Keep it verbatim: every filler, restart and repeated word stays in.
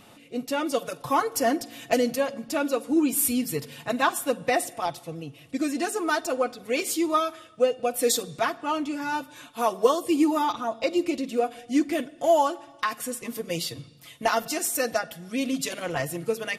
in terms of the content and in, ter in terms of who receives it. And that's the best part for me, because it doesn't matter what race you are, what, what social background you have, how wealthy you are, how educated you are, you can all access information. Now, I've just said that really generalizing, because when I